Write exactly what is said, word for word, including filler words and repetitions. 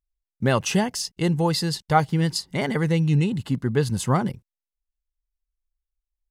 Mail checks, invoices, documents, and everything you need to keep your business running.